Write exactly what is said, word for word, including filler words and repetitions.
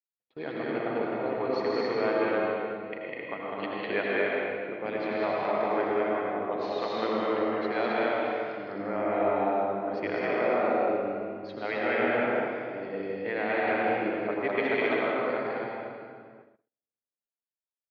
Estudiando completamente nuevo y siento que igual eh, cuando uno quiere estudiar me parece que está bastante bueno cuando, cuando sos nuevo en una universidad, en una nueva universidad, la verdad es una vida nueva. Eh, era, era lindo compartir, que ya no tanto, pero extraño.